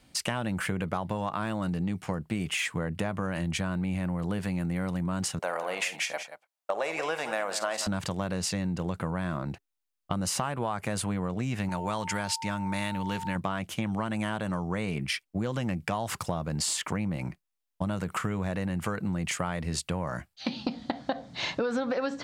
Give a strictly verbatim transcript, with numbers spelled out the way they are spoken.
scouting crew to Balboa Island in Newport Beach, where Deborah and John Meehan were living in the early months of their relationship. The lady living there was nice enough to let us in to look around. On the sidewalk as we were leaving, a well-dressed young man who lived nearby came running out in a rage, wielding a golf club and screaming. One of the crew had inadvertently tried his door. It was, it was